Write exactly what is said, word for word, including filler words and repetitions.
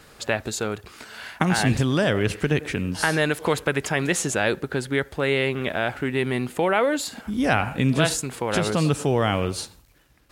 episode. And, and some hilarious predictions. And then, of course, by the time this is out, because we are playing uh, Hrudim in four hours? Yeah, in Less just, than four just hours. under four hours.